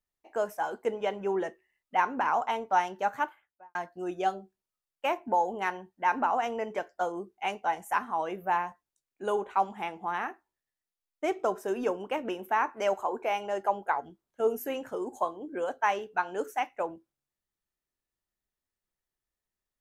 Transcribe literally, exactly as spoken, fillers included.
cơ sở kinh doanh du lịch, đảm bảo an toàn cho khách và người dân. Các bộ ngành đảm bảo an ninh trật tự, an toàn xã hội và lưu thông hàng hóa. Tiếp tục sử dụng các biện pháp đeo khẩu trang nơi công cộng, thường xuyên khử khuẩn, rửa tay bằng nước sát trùng.